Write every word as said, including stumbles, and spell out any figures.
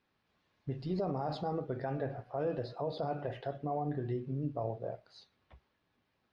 Mit dieser Maßnahme begann der Verfall des außerhalb der Stadtmauern gelegenen Bauwerks.